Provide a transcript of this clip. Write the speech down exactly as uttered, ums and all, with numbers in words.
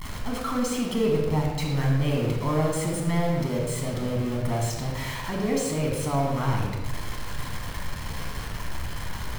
Of course he gave it back to my maid, or else his man did, said Lady Augusta. I dare say it's all right.